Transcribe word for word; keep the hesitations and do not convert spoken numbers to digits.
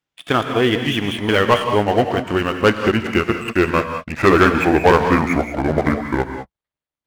siis sõnastada õigeid küsimusi, millega kasvada oma konkurentsivõimet, vältida riske ja pettustkeeme ning selle käigus olla parem teenus pakkuda oma klientidele.